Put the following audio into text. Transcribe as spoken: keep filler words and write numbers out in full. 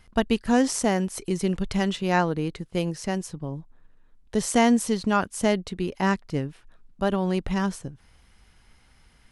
But because sense is in potentiality to things sensible, the sense is not said to be active, but only passive.